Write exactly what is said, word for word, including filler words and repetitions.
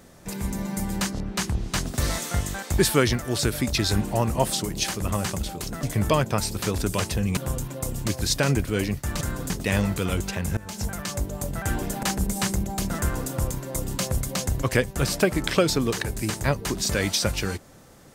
This version also features an on-off switch for the high-pass filter. You can bypass the filter by turning it, with the standard version, down below ten hertz. Okay, let's take a closer look at the output stage saturation.